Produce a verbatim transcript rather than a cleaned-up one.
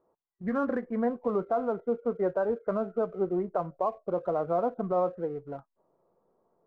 I un enriquiment colossal dels seus propietaris que no s'ha produït tampoc però que aleshores semblava creïble.